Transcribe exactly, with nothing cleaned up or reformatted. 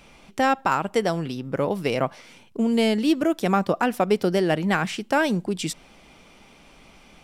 parte da un libro, ovvero un libro chiamato Alfabeto della Rinascita, in cui ci sono